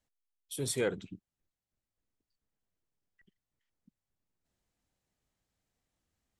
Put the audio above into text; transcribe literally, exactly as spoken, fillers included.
Eso es cierto.